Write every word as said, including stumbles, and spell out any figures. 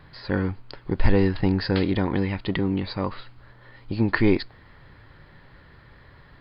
sort of repetitive things so that you don't really have to do them yourself. You can create